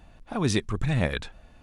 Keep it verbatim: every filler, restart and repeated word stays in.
How is it prepared?